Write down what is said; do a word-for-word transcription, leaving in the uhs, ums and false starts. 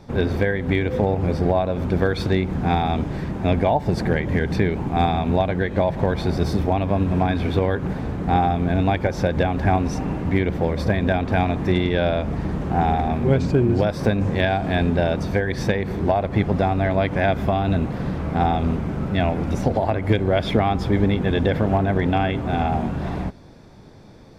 is very beautiful. There's a lot of diversity. Um, you know, golf is great here too. Um, a lot of great golf courses. This is one of them, the Mines Resort. Um, and like I said, downtown's beautiful. We're staying downtown at the uh, um, Westin. Westin, yeah, and uh, it's very safe. A lot of people down there like to have fun, and um, you know, there's a lot of good restaurants. We've been eating at a different one every night. Uh,